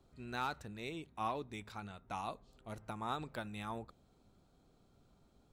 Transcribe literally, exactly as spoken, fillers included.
नाथ ने आओ देखा न ताव और तमाम कन्याओं